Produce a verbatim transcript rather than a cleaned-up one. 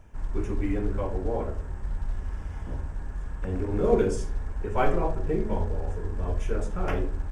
which will be in the cup of water. And you'll notice, if I drop the ping pong ball from about chest height,